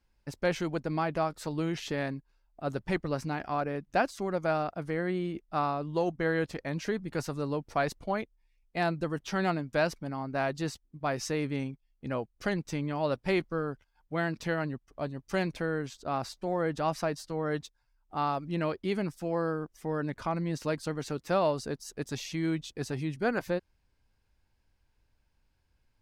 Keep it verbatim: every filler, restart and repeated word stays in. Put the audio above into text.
especially with the MyDoc solution, uh, the paperless night audit, that's sort of a, a very uh, low barrier to entry because of the low price point and the return on investment on that, just by saving, you know, printing, you know, all the paper, wear and tear on your on your printers, uh, storage, offsite storage. Um, you know, even for for an economy and select service hotels, it's it's a huge it's a huge benefit.